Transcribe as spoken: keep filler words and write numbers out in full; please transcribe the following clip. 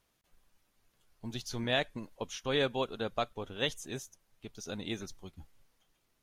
Um sich zu merken, ob Steuerbord oder Backbord rechts ist, gibt es eine Eselsbrücke.